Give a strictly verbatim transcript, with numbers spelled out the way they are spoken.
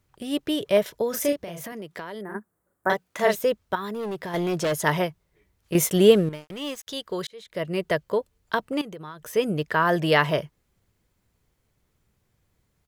E P F O से पैसा निकालना पत्थर से पानी निकालने जैसा है, इसलिए मैंने इसकी कोशिश करने तक को अपने दिमाग से निकाल दिया है।